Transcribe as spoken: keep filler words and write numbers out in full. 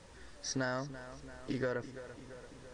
So now you gotta